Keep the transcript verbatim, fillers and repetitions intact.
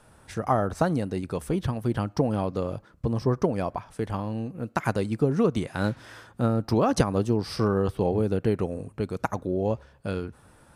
是二三年的一个非常非常重要的，不能说是重要吧，非常大的一个热点。嗯、呃，主要讲的就是所谓的这种这个大国呃